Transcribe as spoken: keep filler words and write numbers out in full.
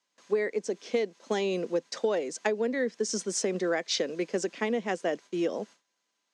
where it's a kid playing with toys. I wonder if this is the same direction, because it kind of has that feel.